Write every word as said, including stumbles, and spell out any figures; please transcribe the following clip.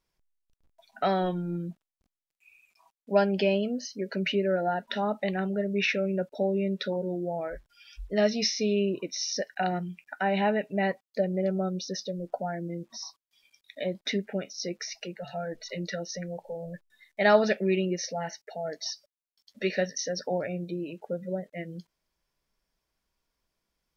um, run games, your computer or laptop, and I'm going to be showing Napoleon Total War. And as you see, it's um, I haven't met the minimum system requirements at two point six gigahertz Intel single core, and I wasn't reading this last part because it says or A M D equivalent, and